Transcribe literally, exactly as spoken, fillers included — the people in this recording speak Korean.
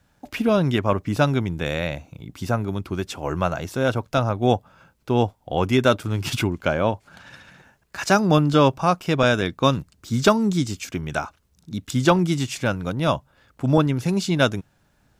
필요한 게 바로 비상금인데 이 비상금은 도대체 얼마나 있어야 적당하고 또 어디에다 두는 게 좋을까요? 가장 먼저 파악해봐야 될 건 비정기 지출입니다. 이 비정기 지출이라는 건요, 부모님 생신이라든가